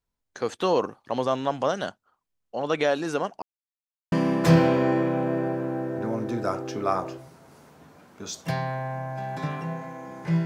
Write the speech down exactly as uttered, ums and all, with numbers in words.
Köfte olur. Ramazan'dan bana ne? Ona da geldiği zaman... You don't want to do that too loud. Just...